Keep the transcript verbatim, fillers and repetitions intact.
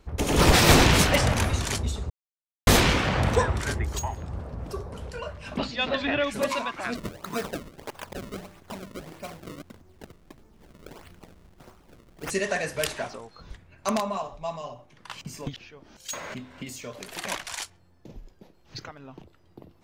Já to vyhraju bez sebe tak. Teď si jde tak SBčka. A má mal, má mal. He's shot. He's shot. He's coming low.